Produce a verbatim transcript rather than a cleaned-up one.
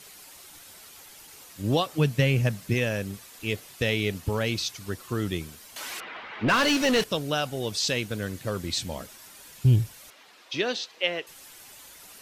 what would they have been if they embraced recruiting? Not even at the level of Saban and Kirby Smart. Hmm. Just at